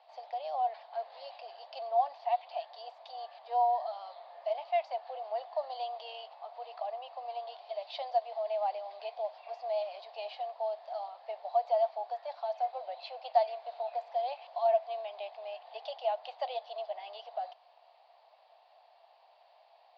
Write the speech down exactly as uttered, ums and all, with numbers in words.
हासिल करे। और अब ये एक नॉन फैक्ट है कि इसकी जो बेनिफिट्स हैं पूरे मुल्क को मिलेंगे और पूरी इकॉनमी को मिलेंगे। इलेक्शंस अभी होने वाले होंगे तो उसमें एजुकेशन को पे बहुत ज़्यादा फोकस है, ख़ासतौर पर बच्चियों की तालीम पे फोकस करें और अपने मैंडेट में लिखे कि आप किस तरह यकीनी बनाएंगे कि